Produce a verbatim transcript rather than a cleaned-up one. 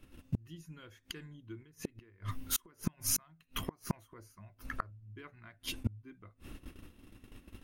dix-neuf Camille de Mességuer, soixante-cinq trois cent soixante à Bernac-Debat